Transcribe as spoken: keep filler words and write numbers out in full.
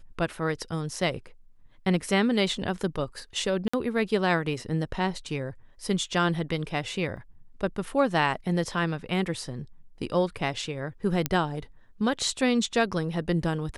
but for its own sake. An examination of the books showed no irregularities in the past year since John had been cashier, but before that, in the time of Anderson, the old cashier, who had died, much strange juggling had been done with